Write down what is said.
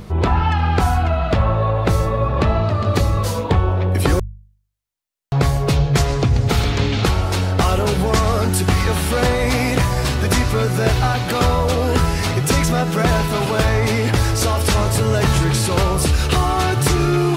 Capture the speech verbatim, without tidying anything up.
Breath away, soft hearts, electric souls, hard to